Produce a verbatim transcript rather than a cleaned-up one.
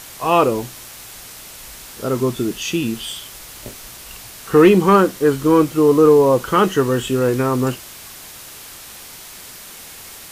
auto. That'll go to the Chiefs. Kareem Hunt is going through a little uh, controversy right now. I'm not